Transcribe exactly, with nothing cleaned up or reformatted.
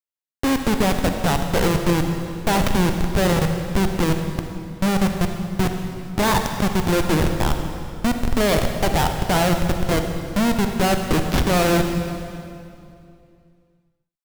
tidak tetap berisi tapi berbikin tidak video biasa display pada size persen ini dapat